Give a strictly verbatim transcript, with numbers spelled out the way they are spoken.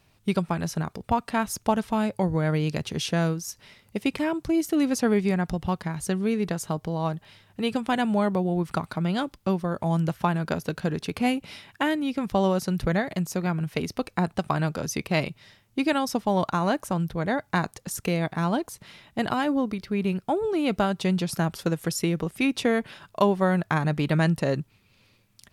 You can find us on Apple Podcasts, Spotify, or wherever you get your shows. If you can, please do leave us a review on Apple Podcasts. It really does help a lot. And you can find out more about what we've got coming up over on the final ghost dot co dot U K. And you can follow us on Twitter, Instagram, and Facebook at the final ghost U K. You can also follow Alex on Twitter at ScareAlex, and I will be tweeting only about ginger snaps for the foreseeable future over on Anna Be Demented.